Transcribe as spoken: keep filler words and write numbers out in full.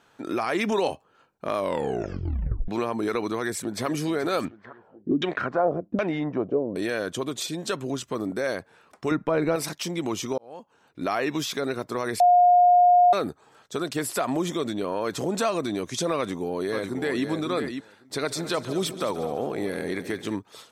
라이브로 어, 문을 한번 열어보도록 하겠습니다. 잠시 후에는 요즘 가장 핫한 이인조죠. 예, 저도 진짜 보고 싶었는데 볼빨간 사춘기 모시고 라이브 시간을 갖도록 하겠습니다. 저는 게스트 안 모시거든요. 저 혼자 하거든요. 귀찮아가지고. 예, 근데 이분들은 예, 근데 이, 제가 진짜 보고 싶다고 예, 이렇게 좀